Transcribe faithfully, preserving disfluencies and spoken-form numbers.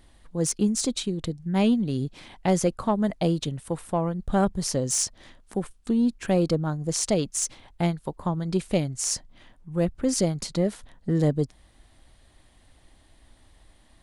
was instituted mainly as a common agent for foreign purposes, for free trade among the states, and for common defense. Representative Liberty.